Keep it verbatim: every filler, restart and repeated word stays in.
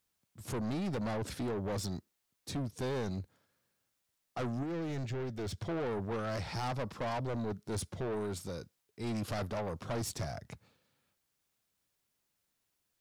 for me, the mouthfeel wasn't too thin. I really enjoyed this pour. Where I have a problem with this pour is that eighty-five dollars price tag.